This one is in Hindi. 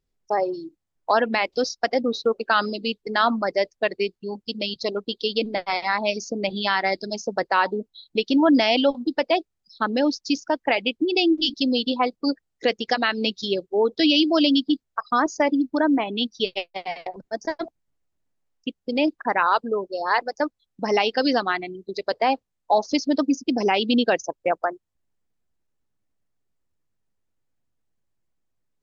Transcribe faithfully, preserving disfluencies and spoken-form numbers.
भाई, और मैं तो पता है दूसरों के काम में भी इतना मदद कर देती हूँ कि नहीं चलो ठीक है ये नया है, इसे नहीं आ रहा है तो मैं इसे बता दूं। लेकिन वो नए लोग भी पता है हमें उस चीज का क्रेडिट नहीं देंगे कि मेरी हेल्प कृतिका मैम ने की है। वो तो यही बोलेंगे कि हाँ सर ये पूरा मैंने किया है। मतलब कितने खराब लोग हैं यार। मतलब भलाई का भी जमाना नहीं, तुझे पता है ऑफिस में तो किसी की भलाई भी नहीं कर सकते अपन।